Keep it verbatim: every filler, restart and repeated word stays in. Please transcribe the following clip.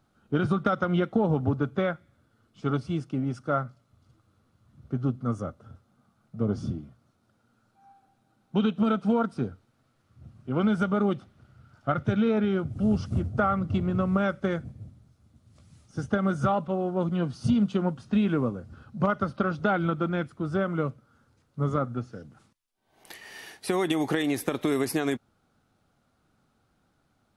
і результатом якого буде те, що російські війська підуть назад до Росії. Будуть миротворці, і вони заберуть артилерію, пушки, танки, міномети, системи залпового вогню, всім, чим обстрілювали багатостраждальну Донецьку землю, назад до себе. Сьогодні в Україні стартує весняний